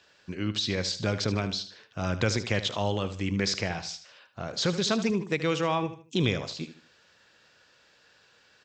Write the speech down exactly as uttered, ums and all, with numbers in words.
Oops, yes, Doug sometimes uh, doesn't catch all of the miscasts. Uh, so if there's something that goes wrong, email us.